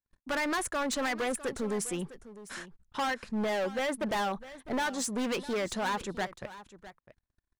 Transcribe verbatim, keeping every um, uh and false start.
But I must go and show my bracelet to Lucy. Hark, no, there's the bell, and I'll just leave it here till after breakfast.